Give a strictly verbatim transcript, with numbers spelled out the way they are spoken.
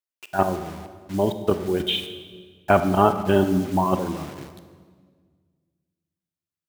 thousand, most of which have not been modernized.